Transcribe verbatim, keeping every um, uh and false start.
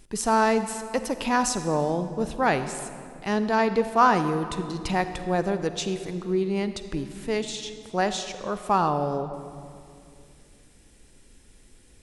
Besides, it's a casserole with rice, and I defy you to detect whether the chief ingredient be fish, flesh, or fowl.